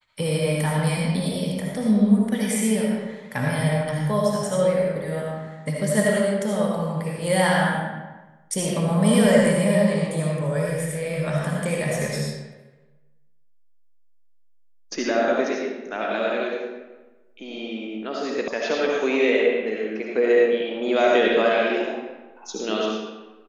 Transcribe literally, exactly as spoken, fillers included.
Eh, también, y está todo muy parecido. Cambian algunas cosas, obvio, pero después el resto como que queda, sí, como medio detenido en el tiempo, es, es bastante gracioso. Sí, la verdad que sí, la, la verdad que sí. Y no sé si te... O sea, yo me fui de, del que fue mi, mi barrio de toda la vida, hace unos